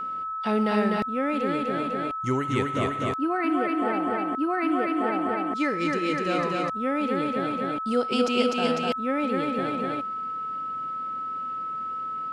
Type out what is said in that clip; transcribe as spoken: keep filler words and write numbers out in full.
Oh no, oh, no. You're an idiot. You're an idiot. You're an idiot. You're an idiot. You're an idiot. You're an idiot. You're an idiot. You're an idiot.